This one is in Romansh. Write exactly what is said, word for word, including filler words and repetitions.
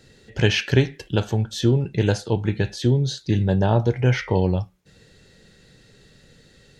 prescret la funcziun e las obligaziuns dil menader da scola.